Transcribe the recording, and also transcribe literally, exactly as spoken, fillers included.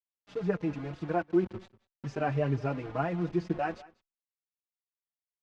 de atendimentos gratuitos, que será realizada em bairros de cidades